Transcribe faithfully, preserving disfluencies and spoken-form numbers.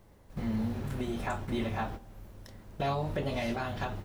อืมดีครับดีเลยครับแล้วเป็นยังไงบ้างครับ